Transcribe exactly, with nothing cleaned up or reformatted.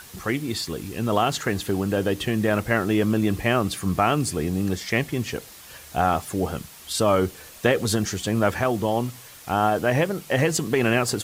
previously. In the last transfer window, they turned down apparently a million pounds from Barnsley in the English Championship uh, for him. So that was interesting. They've held on. Uh, they haven't. It hasn't been announced. It's